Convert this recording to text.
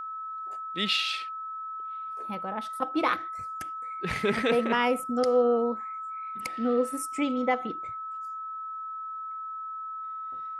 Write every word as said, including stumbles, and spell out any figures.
Ixi. Agora acho que só pirata. Não tem mais no, nos streaming da vida.